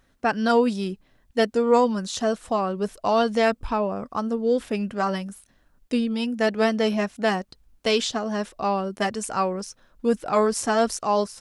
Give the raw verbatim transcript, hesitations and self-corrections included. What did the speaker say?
But know ye that the Romans shall fall with all their power on the wolfing dwellings, deeming that when they have that, they shall have all that is ours, with ourselves also.